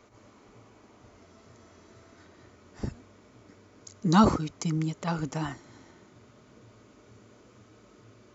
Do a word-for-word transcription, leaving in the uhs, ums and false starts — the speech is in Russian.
нахуй ты мне тогда